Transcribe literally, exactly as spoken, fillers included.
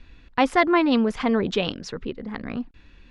I said my name was Henry James, repeated Henry.